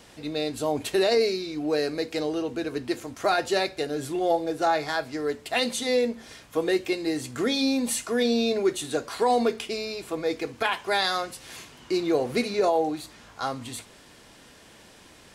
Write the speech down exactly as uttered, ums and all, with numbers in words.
Handyman Zone. Today we're making a little bit of a different project, and as long as I have your attention for making this green screen, which is a chroma key for making backgrounds in your videos, I'm just